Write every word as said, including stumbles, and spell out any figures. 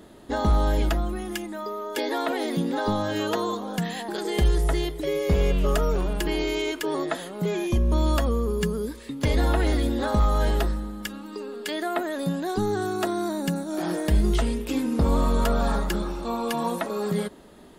know you, they don't really know you. Cause you see people, people, people, they don't really know you, they don't really know. I've been drinking more alcohol for this.